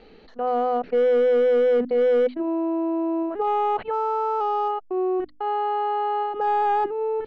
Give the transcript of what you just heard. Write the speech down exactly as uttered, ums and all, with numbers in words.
させてしまうよ。